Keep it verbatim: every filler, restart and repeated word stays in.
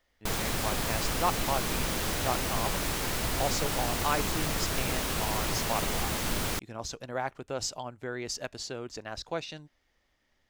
visionary podcast dot podbean dot com, also on iTunes and on Spotify. You can also interact with us on various episodes and ask questions.